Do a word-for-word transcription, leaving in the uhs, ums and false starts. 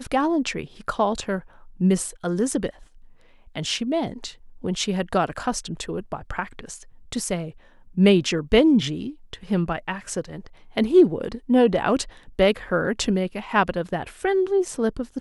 gallantry, he called her Miss Elizabeth, and she meant, when she had got accustomed to it by practice, to say Major Benjy to him by accident, and he would, no doubt, beg her to make a habit of that friendly slip of the